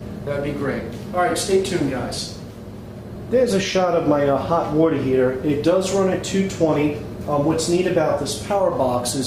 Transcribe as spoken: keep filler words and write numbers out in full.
That'd be great. All right, stay tuned, guys. There's a shot of my uh, hot water heater. It does run at two twenty. Um, what's neat about this power box is